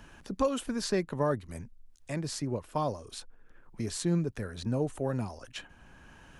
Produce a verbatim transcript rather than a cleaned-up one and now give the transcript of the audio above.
Suppose, for the sake of argument, and to see what follows, we assume that there is no foreknowledge.